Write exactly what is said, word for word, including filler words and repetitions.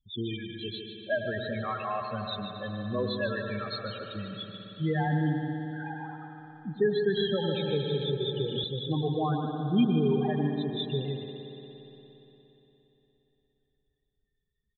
to just everything on offense and, and most everything on special teams? Yeah, I mean, there's, there's so much that goes into this game. So, number one, we knew heading into this game